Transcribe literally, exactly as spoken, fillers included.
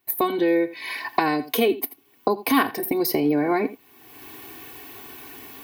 founder, uh, Kate, oh, Kat, I think we're saying you right?